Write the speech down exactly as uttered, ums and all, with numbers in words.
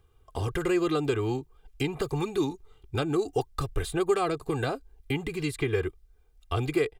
Auto డ్రైవర్లందరూ ఇంతకు ముందు నన్ను ఒక్క ప్రశ్న కూడా అడగకుండా ఇంటికి తీసుకెళ్లారు, అందుకే!